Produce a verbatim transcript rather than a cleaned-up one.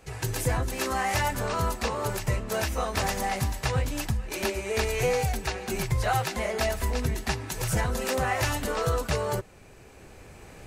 Tell me why I no go thank God for my life. Money, eh, the job never full. Tell me why I no go.